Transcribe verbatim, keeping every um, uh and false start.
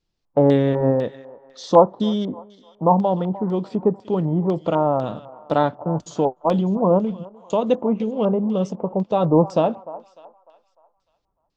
Eh, só que normalmente o jogo fica disponível pra pra console um ano e só depois de um ano ele lança pra computador, sabe?